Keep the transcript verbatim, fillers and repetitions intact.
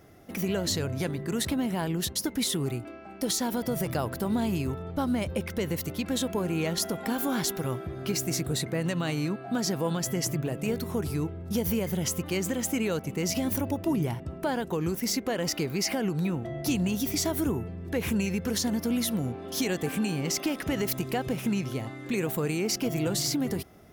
Εκδηλώσεων για μικρούς και μεγάλους στο Πισούρι. Το Σάββατο δεκαοκτώ Μαΐου πάμε εκπαιδευτική πεζοπορία στο Κάβο Άσπρο και στις είκοσι πέντε Μαΐου μαζευόμαστε στην πλατεία του χωριού για διαδραστικές δραστηριότητες για ανθρωποπούλια, παρακολούθηση Παρασκευής χαλουμιού, κυνήγι θησαυρού, παιχνίδι προσανατολισμού, χειροτεχνίες και εκπαιδευτικά παιχνίδια. Πληροφορίες και δηλώσεις συμμετοχής.